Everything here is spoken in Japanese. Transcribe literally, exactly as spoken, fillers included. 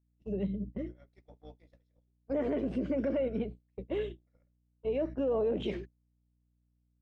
ね。結構冒険者でしょ。すごいリスク。よく泳ぎ